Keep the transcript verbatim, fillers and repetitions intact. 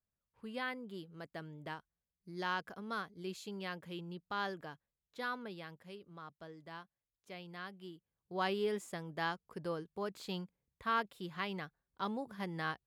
ꯍꯨꯌꯥꯟꯒꯤ ꯃꯇꯝꯗ ꯂꯥꯛꯈ ꯑꯃ ꯂꯤꯁꯤꯡ ꯌꯥꯡꯈꯩꯅꯤꯄꯥꯜꯒ ꯆꯥꯝꯃ ꯌꯥꯡꯈꯩ ꯃꯥꯄꯜꯗ ꯆꯥꯏꯅꯥꯒꯤ ꯋꯥꯌꯦꯜꯁꯪꯗ ꯈꯨꯗꯣꯜꯄꯣꯠꯁꯤꯡ ꯊꯥꯈꯤ ꯍꯥꯏꯅ ꯑꯃꯨꯛ ꯍꯟꯅ